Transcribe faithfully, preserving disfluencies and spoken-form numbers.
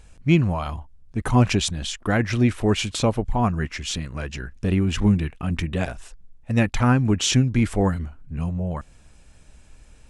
Meanwhile, the consciousness gradually forced itself upon Richard Saint Leger that he was wounded unto death, and that time would soon be for him no more.